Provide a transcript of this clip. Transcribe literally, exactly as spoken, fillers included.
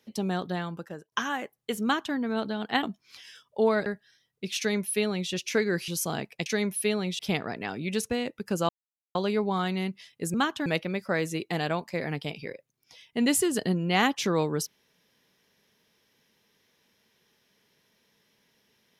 to melt down because I it's my turn to melt down. Adam. Or extreme feelings just trigger just like extreme feelings you can't right now. You just bet because all, all of your whining is my turn making me crazy and I don't care and I can't hear it. And this is a natural response.